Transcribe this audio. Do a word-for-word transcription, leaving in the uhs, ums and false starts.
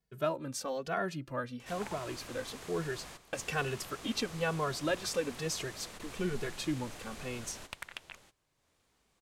Development Solidarity Party held rallies for their supporters as candidates for each of Myanmar's legislative districts concluded their two-month campaigns.